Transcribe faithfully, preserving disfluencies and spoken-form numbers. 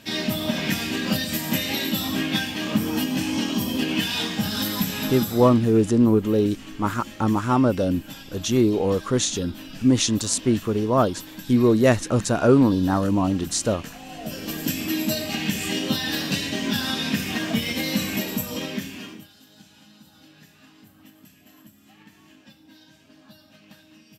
Give one who is inwardly a Mohammedan, a Jew or a Christian permission to speak what he likes, he will yet utter only narrow-minded stuff.